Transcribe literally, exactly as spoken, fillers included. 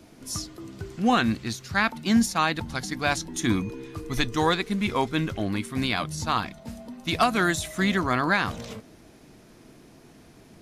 One is trapped inside a plexiglass tube with a door that can be opened only from the outside. The other is free to run around.